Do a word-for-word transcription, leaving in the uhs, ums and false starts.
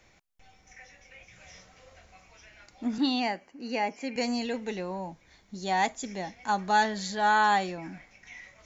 Нет, я тебя не люблю, я тебя обожаю.